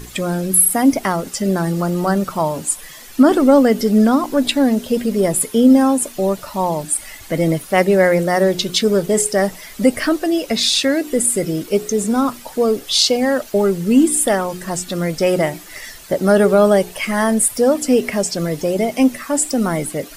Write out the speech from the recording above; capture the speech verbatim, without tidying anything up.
drones sent out to nine one one calls. Motorola did not return K P B S emails or calls, but in a February letter to Chula Vista, the company assured the city it does not, quote, share or resell customer data, that Motorola can still take customer data and customize it